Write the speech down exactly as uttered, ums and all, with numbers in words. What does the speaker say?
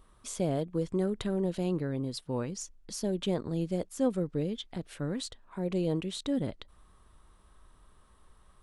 he said with no tone of anger in his voice, so gently that Silverbridge at first hardly understood it.